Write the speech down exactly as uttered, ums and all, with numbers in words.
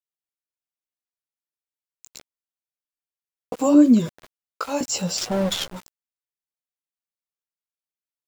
Ваня, Катя, Саша.